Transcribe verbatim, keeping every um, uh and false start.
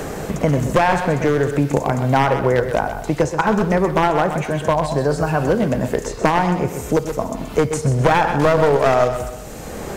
And the vast majority of people are not aware of that. Because I would never buy a life insurance policy that does not have living benefits. Buying a flip phone. It's that level of